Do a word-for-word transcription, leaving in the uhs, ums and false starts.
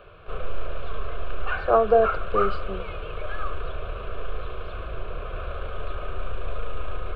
солдаты песня.